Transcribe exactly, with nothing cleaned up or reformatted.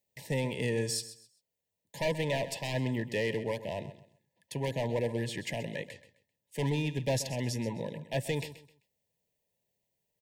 thing is carving out time in your day to work on, to work on whatever it is you're trying to make. For me, the best time is in the morning. I think